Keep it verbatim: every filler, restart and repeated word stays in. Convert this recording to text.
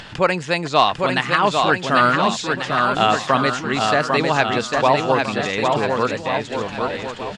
putting things off. Putting when the House off. returns uh, from its recess, uh, they will have just twelve working days to avert it.